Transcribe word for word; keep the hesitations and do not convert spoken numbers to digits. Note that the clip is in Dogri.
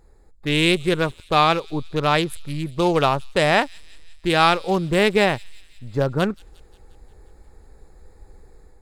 तेज-रफ्तार उतराई स्की दौड़ आस्तै त्यार होंदे गै जगन